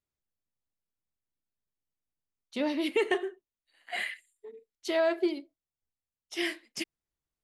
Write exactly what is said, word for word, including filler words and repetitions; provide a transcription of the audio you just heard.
J Y P，J Y P，J